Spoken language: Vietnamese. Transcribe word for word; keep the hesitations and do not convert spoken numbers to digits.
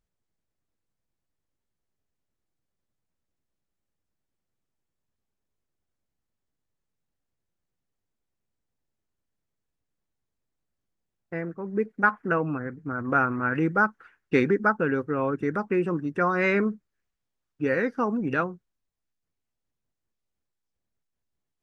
Em có biết bắt đâu mà mà bà mà đi bắt. Chị biết bắt là được rồi, chị bắt đi xong chị cho em, dễ không gì đâu.